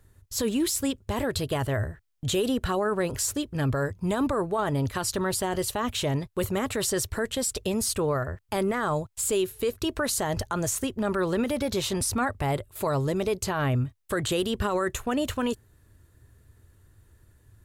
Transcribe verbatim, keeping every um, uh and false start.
so you sleep better together. J D Power ranks Sleep Number number one in customer satisfaction with mattresses purchased in-store. And now, save fifty percent on the Sleep Number Limited Edition Smart Bed for a limited time. For J D Power twenty twenty